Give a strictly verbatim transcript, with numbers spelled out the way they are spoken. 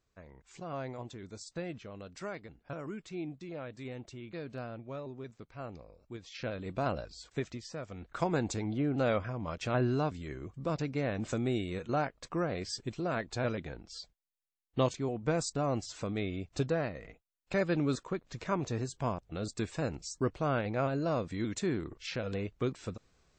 Flying onto the stage on a dragon, her routine didn't go down well with the panel, with Shirley Ballas, fifty-seven, commenting, "You know how much I love you, but again for me it lacked grace, it lacked elegance. Not your best dance for me today." Kevin was quick to come to his partner's defense, replying, "I love you too, Shirley, but for the